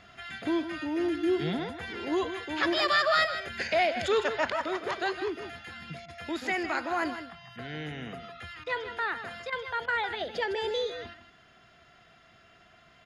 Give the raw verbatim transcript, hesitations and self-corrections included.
থাকলে ভগবান এ চুপ हुसैन भगवान चंपा चंपा मालवे चमेली